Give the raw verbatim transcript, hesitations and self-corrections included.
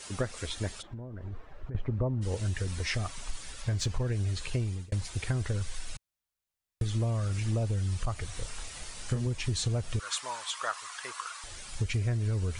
For breakfast next morning, Mister Bumble entered the shop, and supporting his cane against the counter, his large leathern pocketbook, from which he selected a small scrap of paper, which he handed over to